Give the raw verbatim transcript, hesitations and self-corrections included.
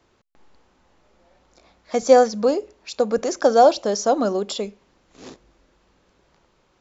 хотелось бы чтобы ты сказала что я самый лучший